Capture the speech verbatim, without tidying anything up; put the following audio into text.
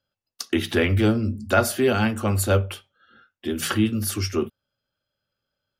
Ich denke, das wäre ein Konzept, den Frieden zu stützen.